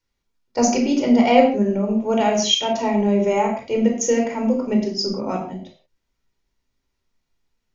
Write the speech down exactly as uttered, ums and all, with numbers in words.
Das Gebiet in der Elbmündung wurde als Stadtteil Neuwerk dem Bezirk Hamburg-Mitte zugeordnet.